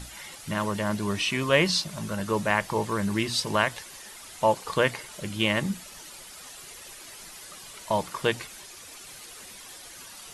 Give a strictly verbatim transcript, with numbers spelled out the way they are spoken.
Now we're down to our shoelace. I'm going to go back over and reselect. Alt-click again. Alt-click